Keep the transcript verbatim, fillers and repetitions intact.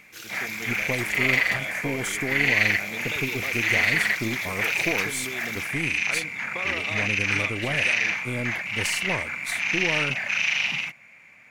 You play through an actual storyline complete with good guys who are, of course, the Fiends. You wouldn't want it any other way. And the Slugs, who are